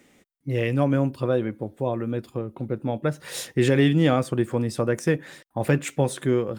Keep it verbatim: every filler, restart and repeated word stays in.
Il y a énormément de travail, oui, pour pouvoir le mettre, heu, complètement en place et j'allais y venir, hein, sur les fournisseurs d'accès. En fait, je pense que